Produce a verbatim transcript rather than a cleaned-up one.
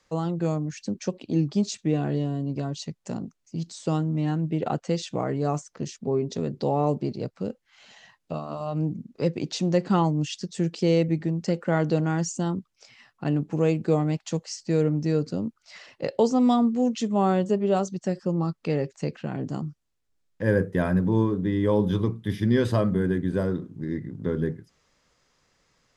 falan görmüştüm. Çok ilginç bir yer yani gerçekten. Hiç sönmeyen bir ateş var yaz kış boyunca ve doğal bir yapı. Am, hep içimde kalmıştı. Türkiye'ye bir gün tekrar dönersem hani burayı görmek çok istiyorum diyordum. E, o zaman bu civarda biraz bir takılmak gerek tekrardan. Evet, yani bu bir yolculuk düşünüyorsan böyle güzel, böyle